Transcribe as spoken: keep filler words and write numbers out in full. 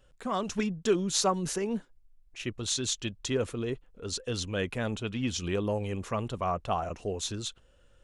"Can't we do something?" she persisted tearfully, as Esme cantered easily along in front of our tired horses.